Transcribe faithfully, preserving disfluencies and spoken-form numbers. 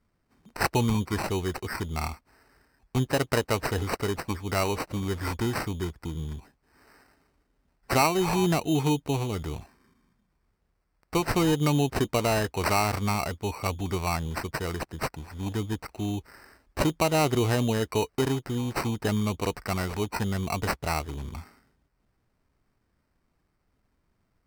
Vzpomínky jsou věc osobná. Interpretace historických událostí je vždy subjektivní. Záleží na úhlu pohledu. To, co jednomu připadá jako zářná epocha budování socialistických výdobytků, připadá druhému jako iritující temno protkané zločinem a bezprávím.